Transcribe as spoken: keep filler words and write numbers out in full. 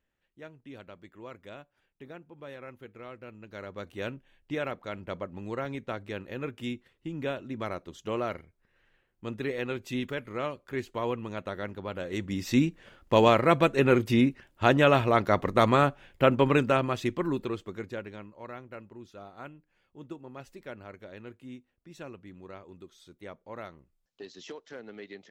yang dihadapi keluarga dengan pembayaran federal dan negara bagian diharapkan dapat mengurangi tagihan energi hingga lima ratus dolar. Menteri Energi Federal Chris Bowen mengatakan kepada A B C bahwa rabat energi hanyalah langkah pertama dan pemerintah masih perlu terus bekerja dengan orang dan perusahaan untuk memastikan harga energi bisa lebih murah untuk setiap orang. There's a short term, the medium